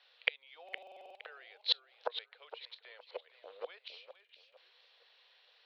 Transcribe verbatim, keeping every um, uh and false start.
In your experience from a coaching standpoint, which